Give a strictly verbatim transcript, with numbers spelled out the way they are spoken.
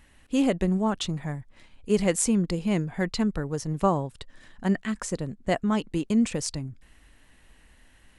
He had been watching her. It had seemed to him her temper was involved, an accident that might be interesting.